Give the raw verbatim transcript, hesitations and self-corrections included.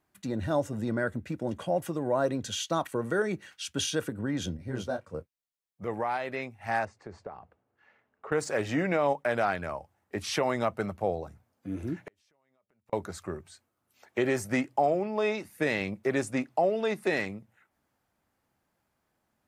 safety and health of the American people and called for the rioting to stop for a very specific reason. Here's that clip. The rioting has to stop. Chris, as you know and I know, it's showing up in the polling. Mm-hmm. It's showing up in focus groups. It is the only thing, it is the only thing